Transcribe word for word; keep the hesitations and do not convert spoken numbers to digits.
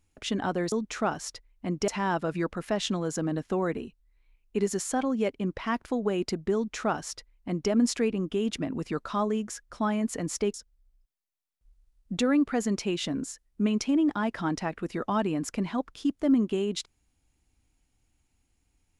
others build trust and have of your professionalism and authority. It is a subtle yet impactful way to build trust and demonstrate engagement with your colleagues, clients, and stakeholders. During presentations, maintaining eye contact with your audience can help keep them engaged